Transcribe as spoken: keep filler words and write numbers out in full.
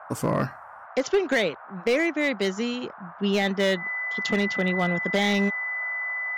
so far? It's been great. Very, very busy. We ended twenty twenty-one with a bang.